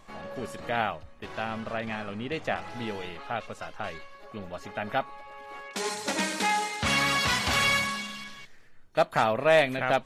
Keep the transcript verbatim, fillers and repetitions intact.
ของโควิด สิบเก้า ติดตามรายงานเหล่านี้ได้จาก วี โอ เอ ภาคภาษาไทยกรุงวอชิงตันครับครับข่าวแรกนะครับ